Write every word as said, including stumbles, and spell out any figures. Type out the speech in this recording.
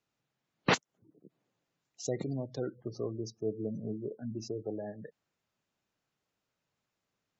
Second method to solve this problem is undecipher land.